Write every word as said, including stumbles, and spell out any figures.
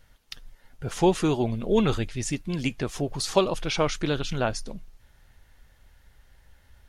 Bei Vorführungen ohne Requisiten liegt der Fokus voll auf der schauspielerischen Leistung.